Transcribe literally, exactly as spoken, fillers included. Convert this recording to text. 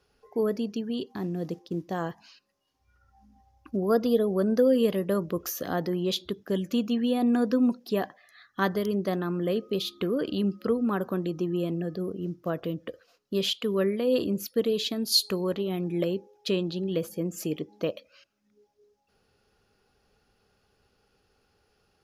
ಓದಿದ್ದೀವಿ ಅನ್ನೋದಕ್ಕಿಂತ ಓದಿರೋ ಒಂದೋ ಎರಡೋ ಬುಕ್ಸ್ ಅದು ಎಷ್ಟು ಕಲ್ತಿದ್ದೀವಿ ಅನ್ನೋದು ಮುಖ್ಯ. ಆದ್ದರಿಂದ ನಮ್ಮ ಲೈಫ್ ಎಷ್ಟು ಇಂಪ್ರೂವ್ ಮಾಡ್ಕೊಂಡಿದ್ದೀವಿ ಅನ್ನೋದು ಇಂಪಾರ್ಟೆಂಟು. ಎಷ್ಟು ಒಳ್ಳೆಯ inspiration story and life changing lessons ಇರುತ್ತೆ.